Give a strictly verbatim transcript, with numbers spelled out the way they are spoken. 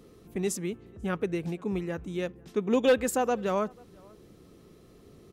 Finish भी यहाँ पे देखने को मिल जाती है। तो ब्लू कलर के साथ आप जावा